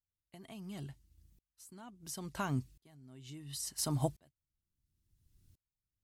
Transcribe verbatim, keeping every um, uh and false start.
En ängel, snabb som tanken och ljus som hoppet.